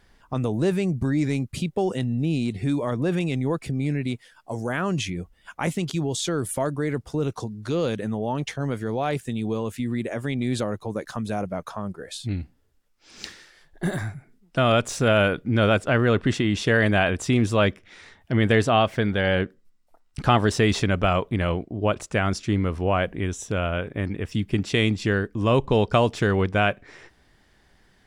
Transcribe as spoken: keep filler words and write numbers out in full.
on the living, breathing people in need who are living in your community around you, I think you will serve far greater political good in the long term of your life than you will if you read every news article that comes out about Congress. Hmm. No, that's uh, no, that's I really appreciate you sharing that. It seems like, I mean, there's often the conversation about, you know, what's downstream of what is, uh, and if you can change your local culture, would that